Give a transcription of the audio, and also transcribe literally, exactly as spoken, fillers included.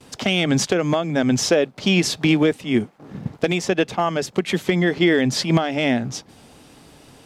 came and stood among them and said, "Peace be with you." Then he said to Thomas, "Put your finger here and see my hands.